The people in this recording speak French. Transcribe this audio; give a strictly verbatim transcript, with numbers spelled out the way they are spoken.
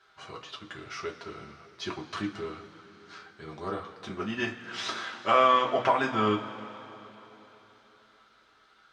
Faire un petit truc euh, chouette, euh, petit road trip. Euh, et donc voilà, c'est une bonne idée. Euh, on parlait de...